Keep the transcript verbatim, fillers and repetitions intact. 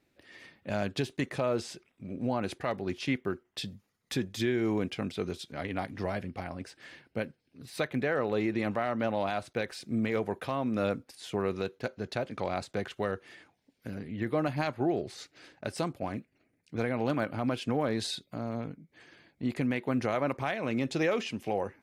Uh, just because, one, it's probably cheaper to to do in terms of this, you're not driving pilings, but secondarily, the environmental aspects may overcome the sort of the, te- the technical aspects where uh, you're going to have rules at some point that are going to limit how much noise uh, you can make when driving a piling into the ocean floor.